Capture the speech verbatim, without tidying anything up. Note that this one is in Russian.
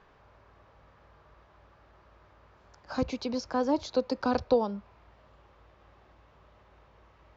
хочу тебе сказать что ты картон